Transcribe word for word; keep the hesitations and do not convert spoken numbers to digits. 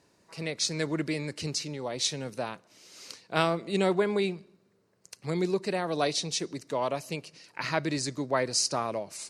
connection, there would have been the continuation of that. Um, you know, when we when we look at our relationship with God, I think a habit is a good way to start off.